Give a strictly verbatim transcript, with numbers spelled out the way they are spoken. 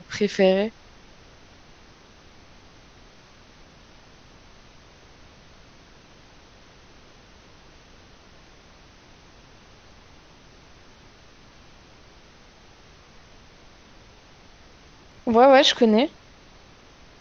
préféré? Ouais, ouais, je connais.